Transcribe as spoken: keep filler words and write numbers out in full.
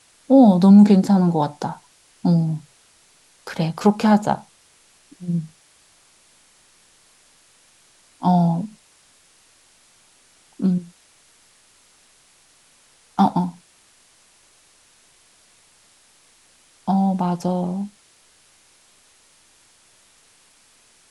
어, 너무 괜찮은 것 같다. 어, 그래, 그렇게 하자. 음, 어, 음, 어, 어, 어, 맞아.